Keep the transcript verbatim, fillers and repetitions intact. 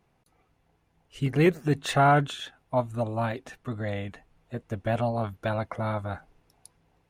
He led the charge of the Light Brigade at the Battle of Balaclava.